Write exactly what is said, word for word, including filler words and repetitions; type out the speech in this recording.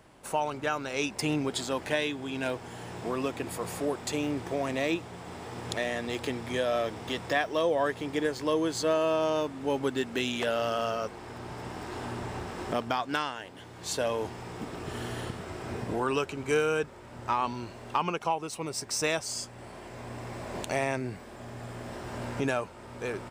falling down to eighteen, which is okay. We, you know, we're looking for fourteen point eight, and it can uh, get that low, or it can get as low as uh, what would it be? Uh, about nine. So we're looking good. Um, I'm gonna call this one a success, and you know. It,